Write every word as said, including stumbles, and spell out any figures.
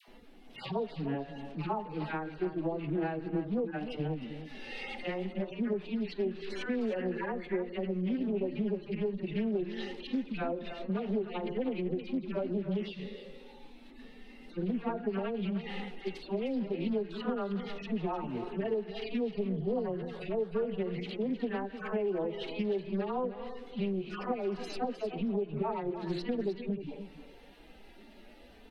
ultimate, God in fact is the one who has revealed that to him. And if Jesus used is true and is accurate, and immediately what Jesus began to do was speak about not his identity, but speak about his mission. In Luke chapter nine, he explains that he has come to die. That is, he has been born, no virgin, into that cradle. He is now the Christ, such that he would die to the sin of his people.